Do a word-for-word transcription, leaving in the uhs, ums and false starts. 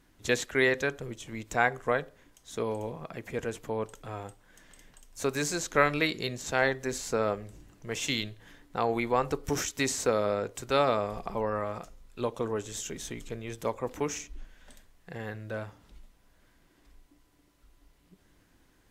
just created, which we tagged, right? So I P address port. Uh, so this is currently inside this um, machine. Now we want to push this uh, to the uh, our uh, local registry. So you can use docker push, and uh,